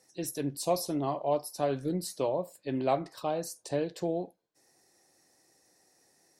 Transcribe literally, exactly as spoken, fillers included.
ist im Zossener Ortsteil Wünsdorf im Landkreis Teltow